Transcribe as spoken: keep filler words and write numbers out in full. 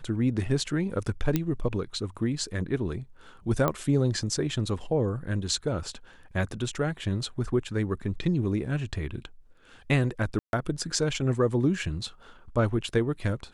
to read the history of the petty republics of Greece and Italy without feeling sensations of horror and disgust at the distractions with which they were continually agitated, and at the rapid succession of revolutions by which they were kept